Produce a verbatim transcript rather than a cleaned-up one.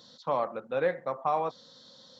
છ એટલે દરેક તફાવત